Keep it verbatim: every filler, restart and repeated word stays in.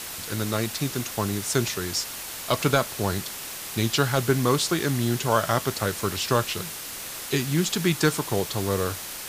in the nineteenth and twentieth centuries. Up to that point, nature had been mostly immune to our appetite for destruction. It used to be difficult to litter,